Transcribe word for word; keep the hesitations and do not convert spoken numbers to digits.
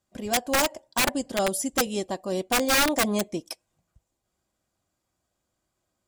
Pribatuak arbitro auzitegietako epaileen gainetik.